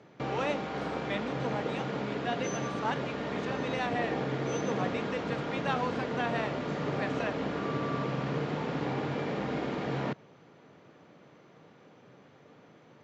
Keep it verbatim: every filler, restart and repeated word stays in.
ਓਏ, ਮੈਨੂੰ ਤੁਹਾਡੀਆਂ ਉਮੀਦਾਂ ਦੇ ਅਨੁਸਾਰ ਇੱਕ ਵਿਸ਼ਾ ਮਿਲਿਆ ਹੈ ਜੋ ਤੁਹਾਡੀ ਦਿਲਚਸਪੀ ਦਾ ਹੋ ਸਕਦਾ ਹੈ, ਪ੍ਰੋਫੈਸਰ।